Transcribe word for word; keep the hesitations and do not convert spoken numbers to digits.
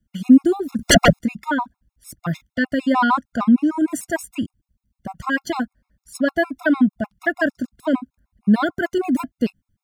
हिन्दूवृत्तपत्रिका स्पष्टतया कम्यूनिस्ट् अस्ति, तथा च स्वतन्त्रं पत्रकर्तृत्वं न प्रतिनिधत्ते।